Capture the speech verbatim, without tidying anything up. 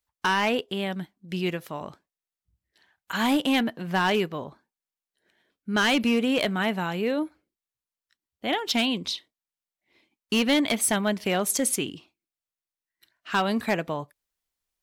I am beautiful. I am valuable. My beauty and my value, they don't change. Even if someone fails to see. How incredible.